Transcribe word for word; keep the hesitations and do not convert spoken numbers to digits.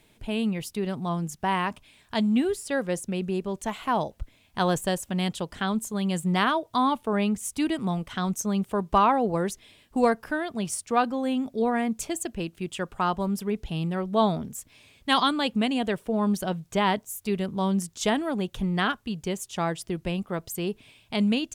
paying your student loans back, a new service may be able to help. L S S Financial Counseling is now offering student loan counseling for borrowers who are currently struggling or anticipate future problems repaying their loans. Now, unlike many other forms of debt, student loans generally cannot be discharged through bankruptcy and may